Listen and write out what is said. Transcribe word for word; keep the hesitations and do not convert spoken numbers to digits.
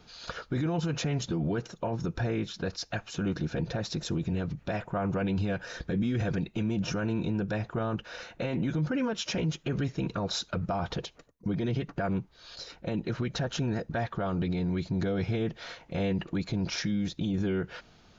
We can also change the width of the page. That's absolutely fantastic. So we can have a background running here. Maybe you have an image running in the background, and you can pretty much change everything else about it. We're going to hit done, and if we're touching that background again, we can go ahead and we can choose either